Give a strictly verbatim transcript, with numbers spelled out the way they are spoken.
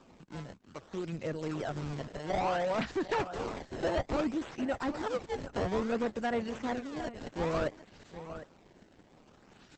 the food in Italy, I mean, oh. Or just, you know, I kind of didn't overlook it, but then I just kind of, for it.